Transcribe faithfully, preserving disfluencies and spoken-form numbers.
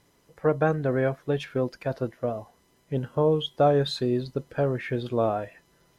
Prebendary of Lichfield Cathedral, in whose diocese the parishes lie.